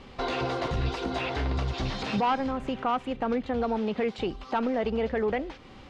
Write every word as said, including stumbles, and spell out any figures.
வாரணாசி காசி தமிழ்ச்சங்கமம் நிகழ்ச்சி தமிழ் அறிஞர்களுடன்